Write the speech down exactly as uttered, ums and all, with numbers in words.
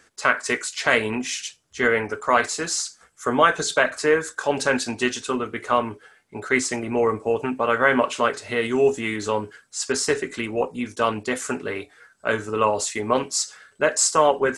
tactics changed during the crisis. From my perspective, content and digital have become increasingly more important, but I very much like to hear your views on specifically what you've done differently over the last few months. Let's start with